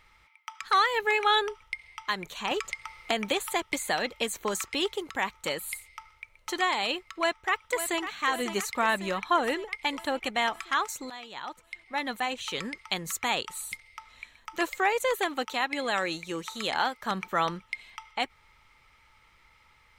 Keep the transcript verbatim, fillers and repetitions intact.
Hi everyone, I'm Kate and this episode is for speaking practice. Today we're practicing, we're practicing how to describe your home and talk about house layout, renovation and space. The phrases and vocabulary you hear come from